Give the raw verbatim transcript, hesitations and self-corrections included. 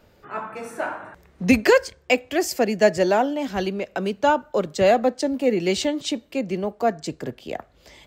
आपके साथ। दिग्गज एक्ट्रेस फरीदा जलाल ने हाल ही में अमिताभ और जया बच्चन के रिलेशनशिप के दिनों का जिक्र किया।